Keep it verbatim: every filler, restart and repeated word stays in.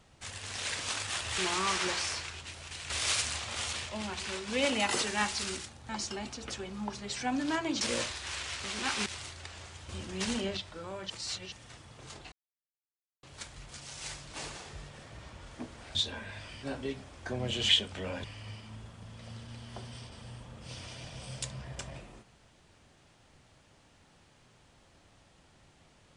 Marvellous. Oh, I shall really have to write a nice letter to him. Who's this from? The manager? Isn't that... It really is gorgeous. So, that did come as a surprise.